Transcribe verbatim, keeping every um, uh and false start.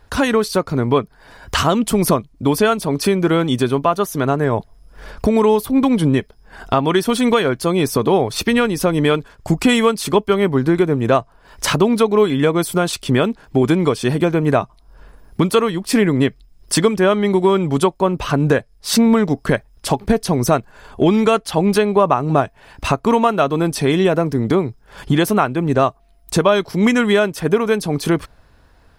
카이로 시작하는 분, 다음 총선 노세한 정치인들은 이제 좀 빠졌으면 하네요. 콩으로 송동준님, 아무리 소신과 열정이 있어도 십이 년 이상이면 국회의원 직업병에 물들게 됩니다. 자동적으로 인력을 순환시키면 모든 것이 해결됩니다. 문자로 육칠일육님, 지금 대한민국은 무조건 반대, 식물국회, 적폐청산, 온갖 정쟁과 막말, 밖으로만 놔두는 제일 야당 등등 이래서는 안 됩니다. 제발 국민을 위한 제대로 된 정치를